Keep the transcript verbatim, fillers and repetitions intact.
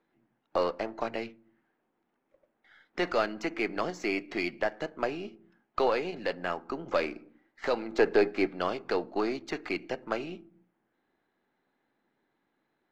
Ờ em qua đây. Thế còn chưa kịp nói gì Thủy đã tắt máy. Cô ấy lần nào cũng vậy, không cho tôi kịp nói câu cuối trước khi tắt máy.